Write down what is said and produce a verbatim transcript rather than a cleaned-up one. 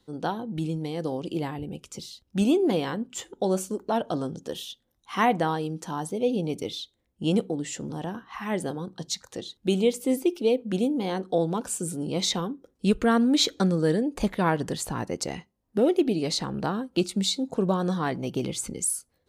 da bilinmeye doğru ilerlemektir. Bilinmeyen tüm olasılıklar alanıdır. Her daim taze ve yenidir. Yeni oluşumlara her zaman açıktır. Belirsizlik ve bilinmeyen olmaksızın yaşam, yıpranmış anıların tekrarıdır sadece. Böyle bir yaşamda geçmişin kurbanı haline gelirsiniz.